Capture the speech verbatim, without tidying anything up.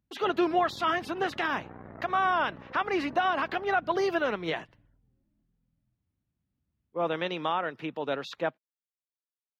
Who's going to do more signs than this guy? Come on. How many has he done? How come you're not believing in him yet? Well, there are many modern people that are skeptical